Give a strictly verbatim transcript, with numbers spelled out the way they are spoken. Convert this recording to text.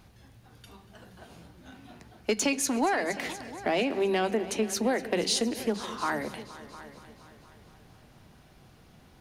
It takes work, right? We know that it takes work, but it shouldn't feel hard.